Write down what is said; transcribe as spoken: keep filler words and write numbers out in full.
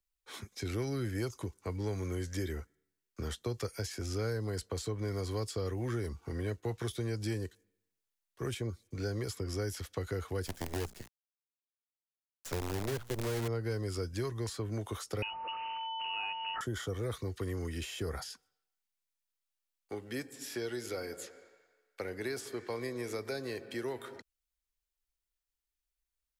Тяжелую ветку, обломанную из дерева. На что-то осязаемое, способное назваться оружием, у меня попросту нет денег. Впрочем, для местных зайцев пока хватит и ветки. Цельный мех под моими ногами задергался в муках страха и шарахнул по нему еще раз. Убит серый заяц. Прогресс выполнения задания «Пирог».